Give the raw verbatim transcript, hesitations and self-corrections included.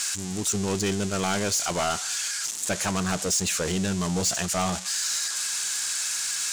wozu Neuseeland in der Lage ist, aber da kann man halt das nicht verhindern. Man muss einfach